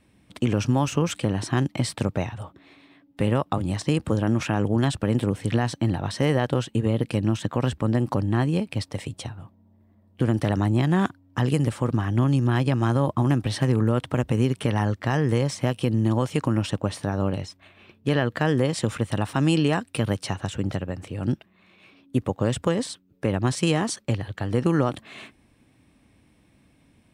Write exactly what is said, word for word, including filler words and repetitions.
y los Mossos que las han estropeado. Pero aún así podrán usar algunas para introducirlas en la base de datos y ver que no se corresponden con nadie que esté fichado. Durante la mañana, alguien de forma anónima ha llamado a una empresa de Olot para pedir que el alcalde sea quien negocie con los secuestradores, y el alcalde se ofrece a la familia, que rechaza su intervención. Y poco después, Pere Macias, el alcalde de Olot,